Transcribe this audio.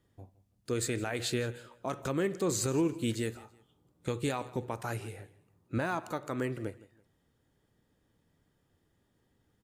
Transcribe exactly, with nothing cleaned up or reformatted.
تو اسے like share اور کمنٹ تو ضرور کیجیے گا، کیونکہ آپ کو پتہ ہی ہے میں آپ کا کمنٹ میں